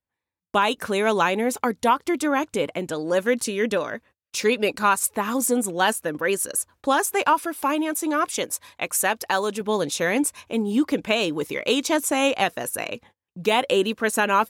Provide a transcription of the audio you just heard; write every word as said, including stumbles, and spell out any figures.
Byte clear aligners are doctor-directed and delivered to your door. Treatment costs thousands less than braces. Plus, they offer financing options, accept eligible insurance, and you can pay with your H S A F S A. Get eighty percent off